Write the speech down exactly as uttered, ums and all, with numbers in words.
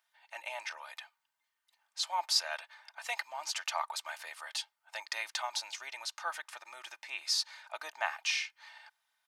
an android. Swamp said, I think Monster Talk was my favorite. I think Dave Thompson's reading was perfect for the mood of the piece. A good match.